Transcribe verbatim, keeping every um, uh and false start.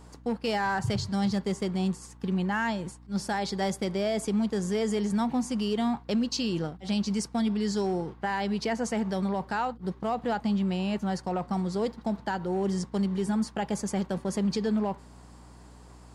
porque há certidões de antecedentes criminais no site da S T D S e muitas vezes eles não conseguiram emiti-la. A gente disponibilizou para emitir essa certidão no local do próprio atendimento, nós colocamos oito computadores, disponibilizamos para que essa certidão fosse emitida no local